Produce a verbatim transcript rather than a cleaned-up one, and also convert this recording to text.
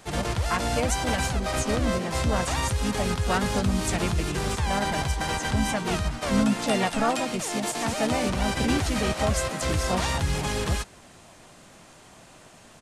Ha chiesto la soluzione della sua assistita in quanto non sarebbe dimostrata la sua responsabilità. Non c'è la prova che sia stata lei l'autrice dei post sui social network.